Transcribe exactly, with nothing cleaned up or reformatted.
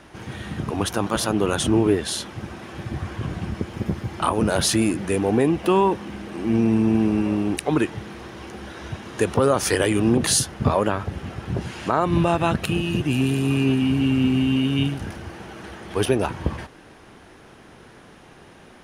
cómo están pasando las nubes. Aún así, de momento, mmm, hombre, te puedo hacer ahí un mix ahora. Mamba Bakiri. Pues venga.